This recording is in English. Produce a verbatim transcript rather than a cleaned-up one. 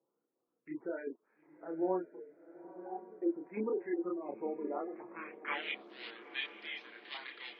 Because I want, if the team of kids are not over, that's